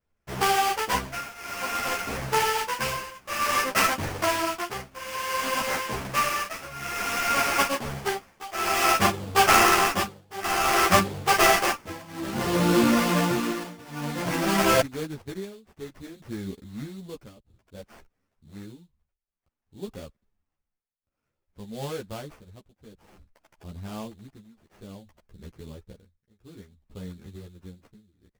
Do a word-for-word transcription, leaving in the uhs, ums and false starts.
This video, stay tuned to YouLookUp. That's YouLookUp for more advice and helpful tips on how you can use Excel to make your life better, including playing Indiana Jones theme music.